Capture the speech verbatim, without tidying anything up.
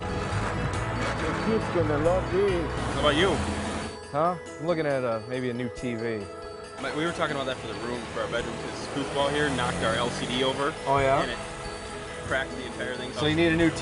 The kids gonna love this. How about you? Huh? I'm looking at uh, maybe a new T V. We were talking about that for the room, for our bedroom, because Goofball here knocked our L C D over. Oh, yeah? And it cracked the entire thing. So you need a new T V.